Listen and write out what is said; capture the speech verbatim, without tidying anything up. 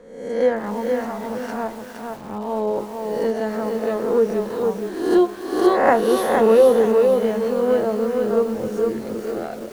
然后变好看，然后再还有变逻辑好，就感觉所有的所有点这个味道都是一个模子模子来的。